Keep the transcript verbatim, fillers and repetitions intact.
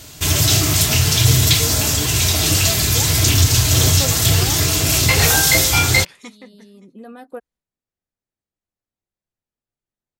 Y no me acuerdo